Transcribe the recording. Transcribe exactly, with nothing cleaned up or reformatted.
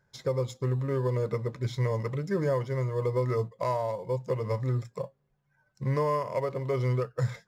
сказать, что люблю его, но это запрещено. Запретил, я очень на него разозлился. А, за что разозлился? Но об этом тоже